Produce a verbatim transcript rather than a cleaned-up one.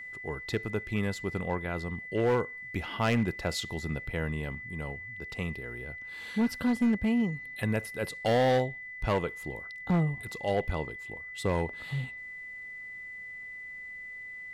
or tip of the penis with an orgasm, or behind the testicles in the perineum, you know, the taint area. What's causing the pain? And that's that's all pelvic floor. Oh. It's all pelvic floor. So... Okay.